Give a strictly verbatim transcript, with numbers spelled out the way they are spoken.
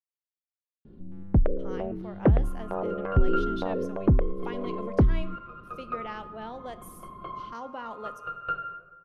time for us as in a relationship. So we finally, over time, figured out, well, let's, how about let's